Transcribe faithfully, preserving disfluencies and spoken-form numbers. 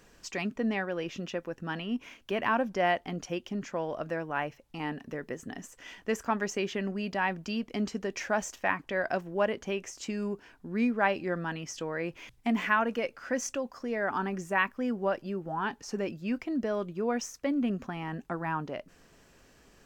strengthen their relationship with money, get out of debt, and take control of their life and their business. This conversation, we dive deep into the trust factor of what it takes to rewrite your money story and how to get crystal clear on exactly what you want so that you can build your spending plan around it.